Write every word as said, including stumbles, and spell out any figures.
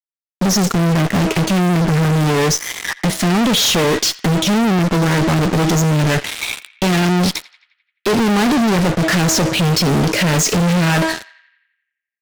this is going back, I, I can't remember how many years, I found a shirt, and I can't remember where I bought it, but it doesn't matter, and it reminded me of a Picasso painting because it had